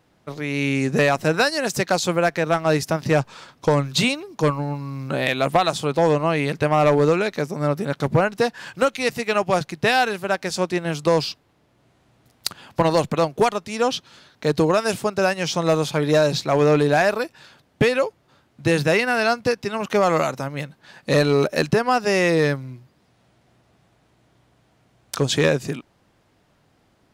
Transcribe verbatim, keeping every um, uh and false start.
de hacer daño. En este caso es verdad que Ran a distancia con Jhin, con un, eh, las balas sobre todo, ¿no? Y el tema de la W, que es donde no tienes que ponerte. No quiere decir que no puedas quitear, es verdad que solo tienes dos, bueno, dos, perdón, cuatro tiros, que tu grandes fuente de daño son las dos habilidades, la W y la R, pero desde ahí en adelante tenemos que valorar también el, el tema de... ¿Consigue decirlo?